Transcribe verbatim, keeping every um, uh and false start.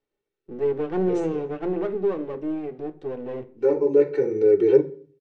دي بيغني بيغني لوحده ولا دي دوت ولا ايه؟ ده والله كان بيغني